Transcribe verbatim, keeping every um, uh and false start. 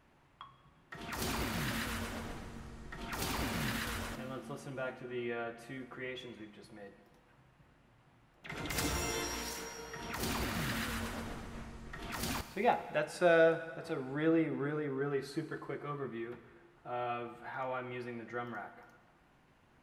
And let's listen back to the uh, two creations we've just made. So yeah, that's a, that's a really, really, really super quick overview of how I'm using the drum rack.